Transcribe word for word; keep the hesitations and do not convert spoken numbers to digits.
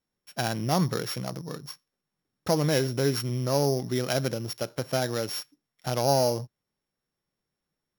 and numbers, in other words. Problem is, there's no real evidence that Pythagoras at all